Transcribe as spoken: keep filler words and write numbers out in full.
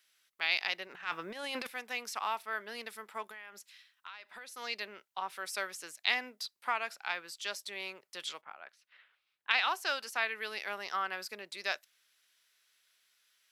right? I didn't have a million different things to offer, a million different programs. I personally didn't offer services and products. I was just doing digital products. I also decided really early on I was going to do that